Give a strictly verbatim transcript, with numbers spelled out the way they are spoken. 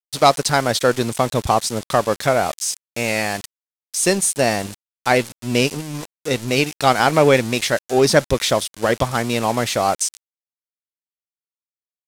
was about the time I started doing the Funko Pops and the cardboard cutouts. And since then, I've made it made gone out of my way to make sure I always have bookshelves right behind me in all my shots.